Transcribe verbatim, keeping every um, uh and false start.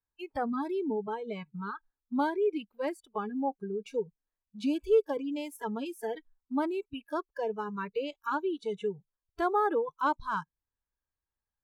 કે તમારી મોબાઈલ એપમાં મારી રિક્વેસ્ટ પણ મોકલું છું, જેથી કરીને સમયસર મને પિકઅપ કરવા માટે આવી જજો. તમારો આભાર.